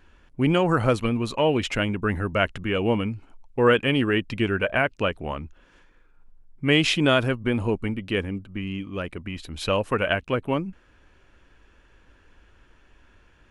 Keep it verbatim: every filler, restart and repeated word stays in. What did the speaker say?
We know her husband was always trying to bring her back to be a woman, or at any rate to get her to act like one. May she not have been hoping to get him to be like a beast himself, or to act like one?